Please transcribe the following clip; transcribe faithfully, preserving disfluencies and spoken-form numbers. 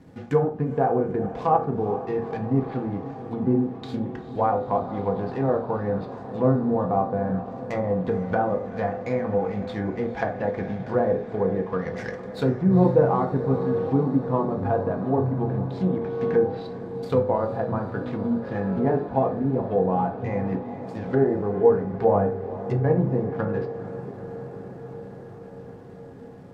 don't think that would have been possible if initially we didn't keep wild-caught seahorses in our aquariums, learn more about them, and develop that animal into a pet that could be bred for the aquarium trade. So I do hope that octopuses will become a pet that more people can keep, because so far I've had mine for two weeks and he has taught me a whole lot, and it is very rewarding. But if anything from this